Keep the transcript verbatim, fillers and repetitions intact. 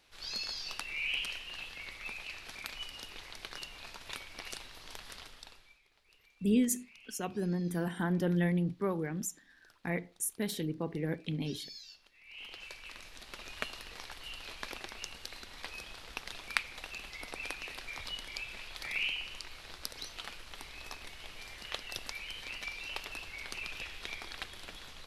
These supplemental hands-on learning programs are especially popular in Asia.